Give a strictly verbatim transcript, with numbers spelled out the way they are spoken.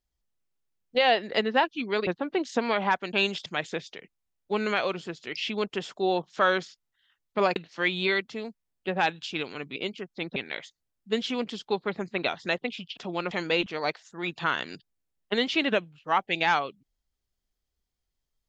Yeah, and and it's actually really something similar happened, changed to my sister. One of my older sisters, she went to school first for like for a year or two, decided she didn't want to be interested in being a nurse. Then she went to school for something else, and I think she to one of her major like three times. And then she ended up dropping out.